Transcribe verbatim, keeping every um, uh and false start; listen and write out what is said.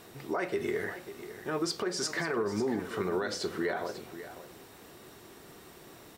like it here. You know, this place is kind of removed from the rest of reality.